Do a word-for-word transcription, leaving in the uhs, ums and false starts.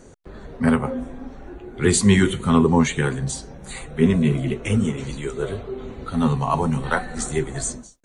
Merhaba. Resmi YouTube kanalıma hoş geldiniz. Benimle ilgili en yeni videoları kanalıma abone olarak izleyebilirsiniz.